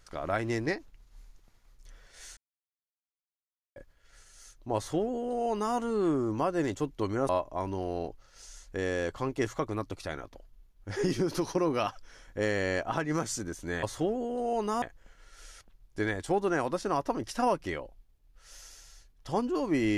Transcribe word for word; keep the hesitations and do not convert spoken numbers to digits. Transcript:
か、来年ね。まあそうなるまでにちょっと皆さん、あの、えー、関係深くなっておきたいなというところが、えー、ありましてですね。そうな、でね、ちょうどね、私の頭に来たわけよ。誕生日